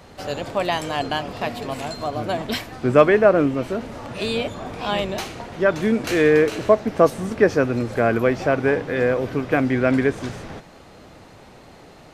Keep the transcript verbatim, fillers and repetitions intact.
Polenlerden kaçmalar falan öyle. Rıza Bey'le aranız nasıl? İyi, aynı. Ya dün e, ufak bir tatsızlık yaşadınız galiba içeride e, otururken birdenbire siz